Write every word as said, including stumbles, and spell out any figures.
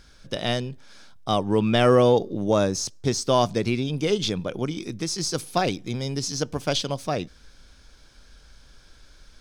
At the end, uh, Romero was pissed off that he didn't engage him. But what do you? This is a fight. I mean, this is a professional fight.